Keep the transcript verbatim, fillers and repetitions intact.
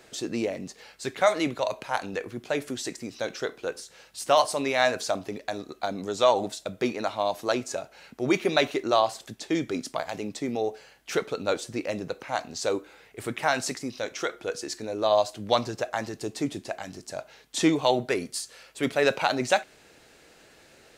at the end. So currently we've got a pattern that if we play through sixteenth note triplets, starts on the end of something and um, resolves a beat and a half later. But we can make it last for two beats by adding two more triplet notes to the end of the pattern. So if we count sixteenth note triplets, it's going to last one to ta anta ta, two to ta anta ta, two whole beats. So we play the pattern exactly.